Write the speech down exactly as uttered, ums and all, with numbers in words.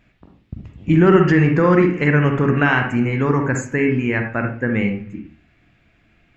I loro genitori erano tornati nei loro castelli e appartamenti.